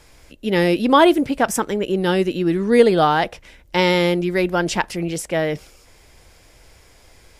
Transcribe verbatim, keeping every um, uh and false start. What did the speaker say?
You know, you might even pick up something that you know that you would really like, and you read one chapter and you just go,